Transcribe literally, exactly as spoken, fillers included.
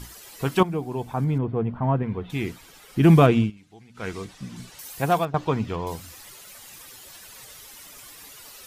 결정적으로 반미 노선이 강화된 것이 이른바 이 뭡니까 이거 대사관 사건이죠.